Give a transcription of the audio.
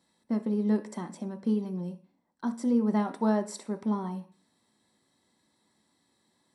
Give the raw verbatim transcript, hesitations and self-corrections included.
Beverly looked at him appealingly, utterly without words to reply.